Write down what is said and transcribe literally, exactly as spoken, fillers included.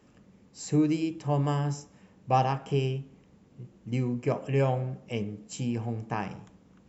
Sudhir Thomas Vadaketh Liew Geok Leong and Chee Hong Tat